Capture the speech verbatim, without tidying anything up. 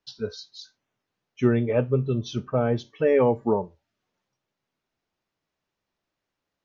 lists during Edmonton's surprise playoff run.